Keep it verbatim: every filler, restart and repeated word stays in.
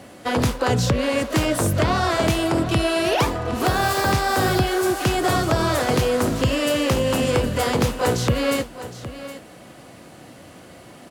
Поджиты старенькие валенки да валенки, да не поджит.